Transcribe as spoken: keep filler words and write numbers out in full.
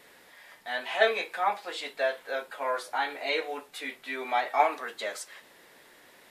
And having accomplished that uh, course, I'm able to do my own projects.